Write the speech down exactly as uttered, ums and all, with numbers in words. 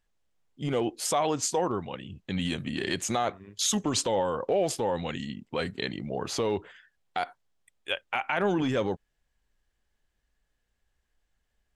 you know, solid starter money in the N B A. It's not mm-hmm. superstar, all-star money like anymore. So I, I, I don't really have a